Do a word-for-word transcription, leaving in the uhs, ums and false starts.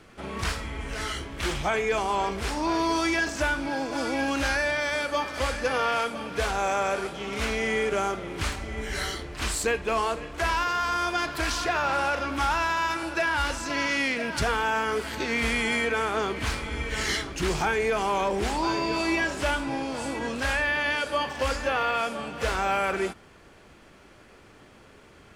تو هیاهوی زمونه با خودم درگیرم، تو صدا دعوت و شرمنده از این تأخیرم. تو هیاهوی زمونه با خودم درگیرم.